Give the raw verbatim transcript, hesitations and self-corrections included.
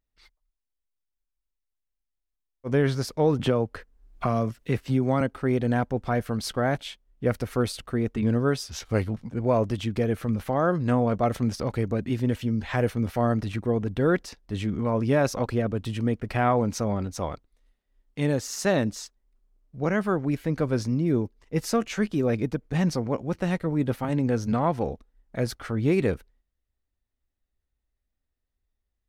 Well, there's this old joke of if you want to create an apple pie from scratch, you have to first create the universe. It's like, well, did you get it from the farm? No, I bought it from this. Okay, but even if you had it from the farm, did you grow the dirt? Did you? Well, yes. Okay, yeah, but did you make the cow? And so on and so on. In a sense, whatever we think of as new, it's so tricky. Like, it depends on what, what the heck are we defining as novel, as creative?